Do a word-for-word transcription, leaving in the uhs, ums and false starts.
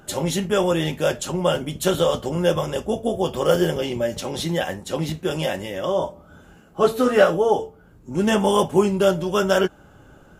정신병원이니까 정말 미쳐서 동네방네 꼬꼬꼬 돌아다니는 거 이만 정신이 아니, 정신병이 아니에요. 헛소리하고 눈에 뭐가 보인다, 누가 나를